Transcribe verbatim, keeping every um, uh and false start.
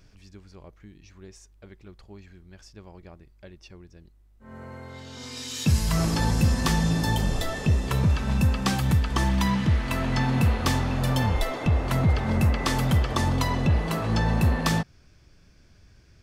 La vidéo vous aura plu, je vous laisse avec l'outro et je vous remercie d'avoir regardé. Allez, ciao les amis.